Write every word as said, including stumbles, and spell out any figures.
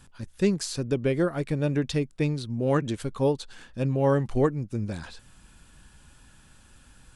"I think," said the beggar, "I can undertake things more difficult and more important than that."